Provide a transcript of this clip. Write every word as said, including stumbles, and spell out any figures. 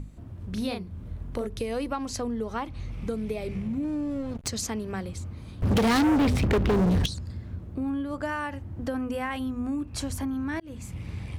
Bien, porque hoy vamos a un lugar donde hay muchos animales, grandes y pequeños. ¿Un lugar donde hay muchos animales?